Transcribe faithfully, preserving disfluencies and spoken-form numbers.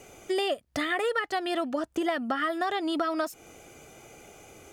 ले टाढैबाट मेरो बत्तीलाई बाल्न र निभाउन